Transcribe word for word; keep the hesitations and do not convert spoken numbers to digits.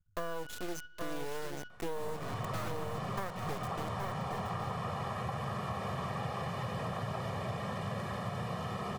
Oh, she's really good.